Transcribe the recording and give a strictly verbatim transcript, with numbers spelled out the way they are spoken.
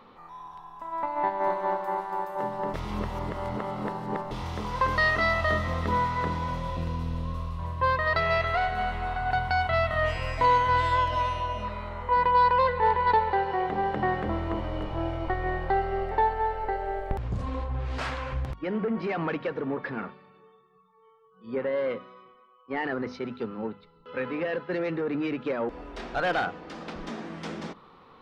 എന്തും ചെയ്യാൻ മടിക്കാത്തൊരു മൂർഖനാണ്. ഈയിടെ ഞാൻ അവനെ ശരിക്കും നോവിച്ചു. പ്രതികാരത്തിന് വേണ്ടി ഒരുങ്ങിയിരിക്കാവും. അതേടാ,